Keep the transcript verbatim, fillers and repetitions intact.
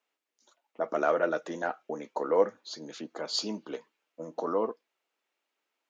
La palabra latina unicolor significa simple, un color.